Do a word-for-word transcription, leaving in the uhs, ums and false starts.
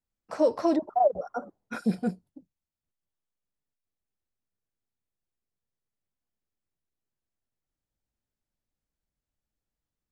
扣扣就扣吧。